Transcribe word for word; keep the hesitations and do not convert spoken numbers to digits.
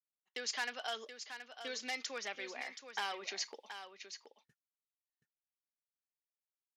there was kind of a there was kind of a, there was mentors everywhere, mentors uh, everywhere which was cool, uh, which was cool.